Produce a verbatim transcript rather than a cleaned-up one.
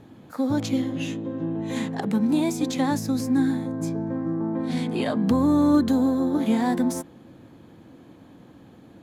Хочешь обо мне сейчас узнать? Я буду рядом с тобой.